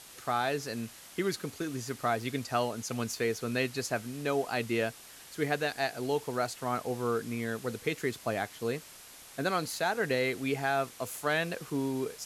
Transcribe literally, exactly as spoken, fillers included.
prize, and he was completely surprised. You can tell in someone's face when they just have no idea. So we had that at a local restaurant over near where the Patriots play, actually. And then on Saturday, we have a friend who